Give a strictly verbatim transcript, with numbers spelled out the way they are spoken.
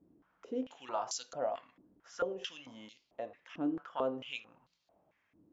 Tikula Sakaram, Sung Chun Yi, and Tan Tuan Hing.